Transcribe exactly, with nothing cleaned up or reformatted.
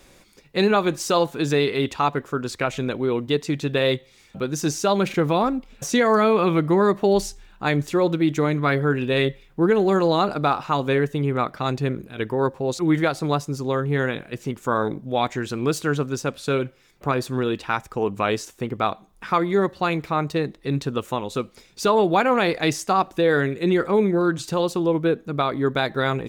in and of itself is a, a topic for discussion that we will get to today. But this is Selma Chavon, C R O of Agorapulse. I'm thrilled to be joined by her today. We're going to learn a lot about how they're thinking about content at Agorapulse. We've got some lessons to learn here, and I think for our watchers and listeners of this episode, probably some really tactical advice to think about how you're applying content into the funnel. So, Selma, why don't I, I stop there, and in your own words, tell us a little bit about your background